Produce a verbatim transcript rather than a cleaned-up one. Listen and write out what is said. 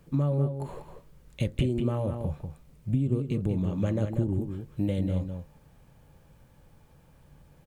maok e piny maoko biro e boma ma Nakuru neno